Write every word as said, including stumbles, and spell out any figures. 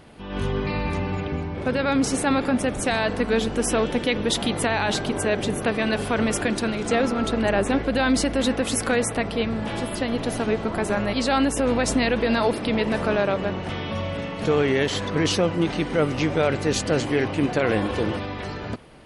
Podoba mi się sama koncepcja tego, że to są tak jakby szkice, a szkice przedstawione w formie skończonych dzieł, złączone razem. Podoba mi się to, że to wszystko jest w takiej przestrzeni czasowej pokazane i że one są właśnie robione ołówkiem jednokolorowe. To jest rysownik i prawdziwy artysta z wielkim talentem.